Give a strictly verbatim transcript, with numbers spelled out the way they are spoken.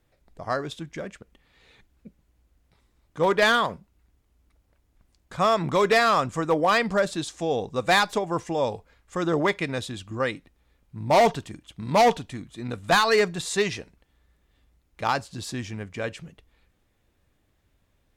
the harvest of judgment. Go down. Come, go down, for the winepress is full, the vats overflow, for their wickedness is great. Multitudes, multitudes in the valley of decision. God's decision of judgment.